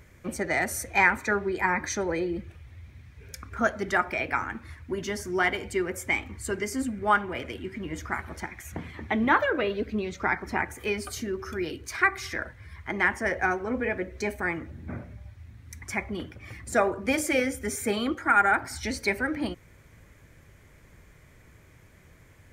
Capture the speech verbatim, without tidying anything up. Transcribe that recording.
into this after we actually put the duck egg on. We just let it do its thing. So this is one way that you can use Crackle Tex. Another way you can use Crackle Tex is to create texture, and that's a, a little bit of a different technique. So this is the same products, just different paint.